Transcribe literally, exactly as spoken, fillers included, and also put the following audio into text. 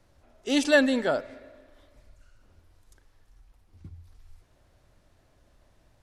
Íslendingar,